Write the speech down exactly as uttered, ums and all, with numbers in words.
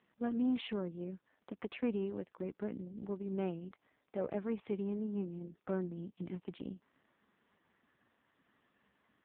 Let me assure you that the treaty with Great Britain will be made, though every city in the Union burn me in effigy.